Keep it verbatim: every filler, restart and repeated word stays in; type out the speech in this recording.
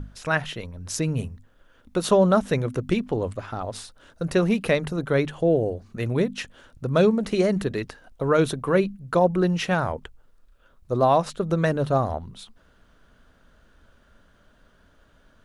slashing and singing, but saw nothing of the people of the house until he came to the great hall, in which, the moment he entered it, arose a great goblin shout, the last of the men-at-arms.